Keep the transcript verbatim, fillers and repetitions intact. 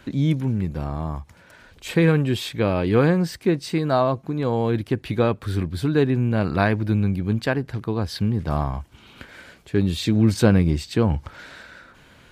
이 부입니다. 최현주 씨가 여행 스케치 나왔군요. 이렇게 비가 부슬부슬 내리는 날 라이브 듣는 기분 짜릿할 것 같습니다. 최현주 씨 울산에 계시죠?